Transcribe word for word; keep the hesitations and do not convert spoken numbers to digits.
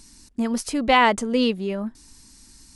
It was too bad to leave you.